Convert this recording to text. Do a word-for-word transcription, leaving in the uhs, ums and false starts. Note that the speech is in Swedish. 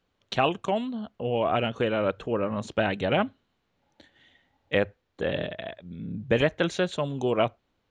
Calcon och arrangerar Tårarnas bägare. Ett eh, berättelse som går att